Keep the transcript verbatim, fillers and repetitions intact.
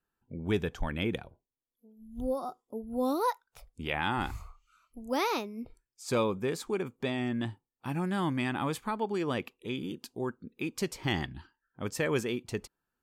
with a tornado. What? What? Yeah. When? So this would have been, I don't know, man. I was probably like eight or eight to ten. I would say I was eight to ten.